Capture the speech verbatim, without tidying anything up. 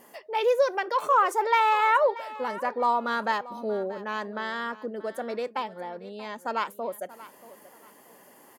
ในที่สุดมันก็ขอฉันแล้วหลังจากรอมาแบบโหนานมากคุณนึกว่าจะไม่ได้แต่งแล้วเนี่ยสละโสด